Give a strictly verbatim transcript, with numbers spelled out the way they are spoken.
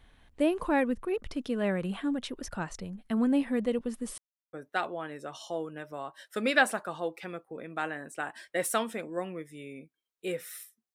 They inquired with great particularity how much it was costing, and when they heard that it was the Because that one is a whole never. For me, that's like a whole chemical imbalance. Like, there's something wrong with you if